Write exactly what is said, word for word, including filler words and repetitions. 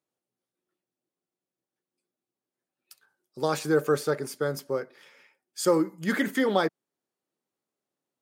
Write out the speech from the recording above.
I lost you there for a second, Spence, but so you can feel my